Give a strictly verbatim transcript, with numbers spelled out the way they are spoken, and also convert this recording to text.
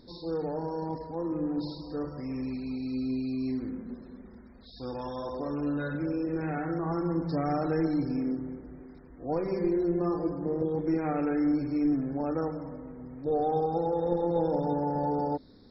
الصراط المستقيم صراط الذين أنعمت عليهم غير المغضوب عليهم ولا الضالين.